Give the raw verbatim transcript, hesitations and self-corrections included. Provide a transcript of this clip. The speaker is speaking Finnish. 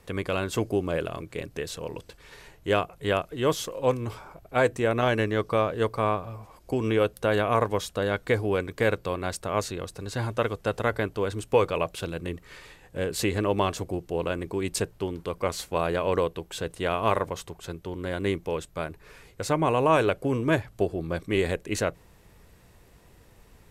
että minkälainen suku meillä on kenties ollut. Ja, ja jos on äiti ja nainen, joka, joka kunnioittaa ja arvostaa ja kehuen kertoo näistä asioista, niin sehän tarkoittaa, että rakentuu esimerkiksi poikalapselle niin siihen omaan sukupuoleen niin kuin itsetunto kasvaa ja odotukset ja arvostuksen tunne ja niin poispäin. Ja samalla lailla, kun me puhumme miehet, isät,